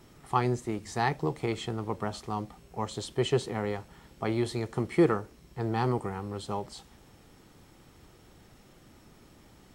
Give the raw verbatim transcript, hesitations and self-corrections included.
finds the exact location of a breast lump or suspicious area by using a computer and mammogram results.